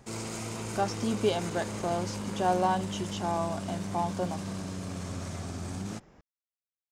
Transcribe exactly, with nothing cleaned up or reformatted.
Gusti Bed and Breakfast, Jalan Chichau and Fountain of